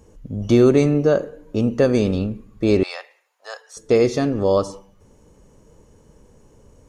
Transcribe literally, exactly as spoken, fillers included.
During the intervening period, the station was